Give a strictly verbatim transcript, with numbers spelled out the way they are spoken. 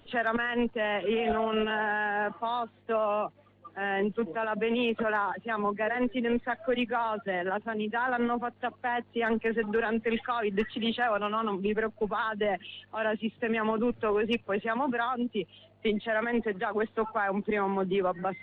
Sinceramente in un eh, posto eh, in tutta la penisola siamo garantiti un sacco di cose, la sanità l'hanno fatta a pezzi, anche se durante il Covid ci dicevano no, non vi preoccupate, ora sistemiamo tutto così poi siamo pronti. Sinceramente già questo qua è un primo motivo abbastanza